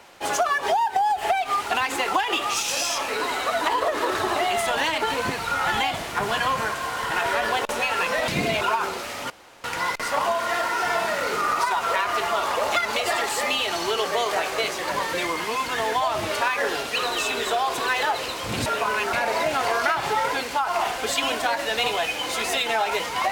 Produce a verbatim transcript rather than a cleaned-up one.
Try one more thing. And I said, Wendy, shh. And so then, and then I went over and I had Wendy's hand and I pushed the name rock. I saw Captain Hook and Mister Smee in a little boat like this. And they were moving along with Tiger Lily. She was all tied up. And she had a thing over her mouth, but she couldn't talk. But she wouldn't talk to them anyway. She was sitting there like this.